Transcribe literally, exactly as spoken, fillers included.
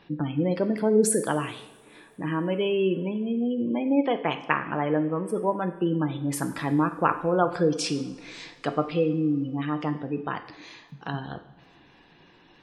ใหม่นี่ก็ไม่ค่อยรู้สึกอะไรนะคะไม่ได้ไม่ไม่ไม่ไม่ไม่แตกต่างอะไรเรารู้สึกว่ามันปีใหม่เนี่ยสำคัญมากกว่าเพราะเราเคยชินกับประเพณีนะคะการปฏิบัติ